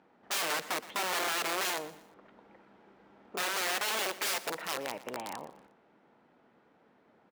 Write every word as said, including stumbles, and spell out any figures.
หนังสือพิมพ์มาหรือยังมามาเรื่องนี้กลายเป็นข่าวใหญ่ไปแล้ว